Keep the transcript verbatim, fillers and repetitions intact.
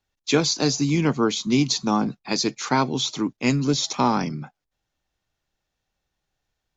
just as the universe needs none as it travels through endless time.